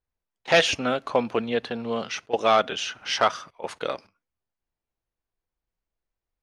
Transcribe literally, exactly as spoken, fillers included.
Teschner komponierte nur sporadisch Schachaufgaben.